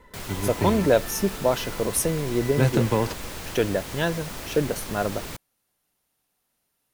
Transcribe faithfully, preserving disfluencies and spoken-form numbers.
Закон для всіх ваших русинів єдиний, що для князя, що для смерда.